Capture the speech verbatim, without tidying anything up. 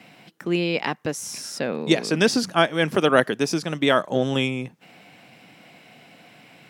weekly episode. Yes, and this is, uh, and for the record, this is going to be our only